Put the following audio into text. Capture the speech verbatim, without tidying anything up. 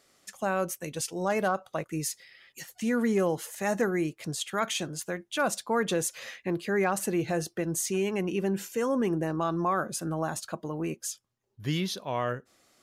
clouds, they just light up like these ethereal, feathery constructions. They're just gorgeous. And Curiosity has been seeing and even filming them on Mars in the last couple of weeks. These are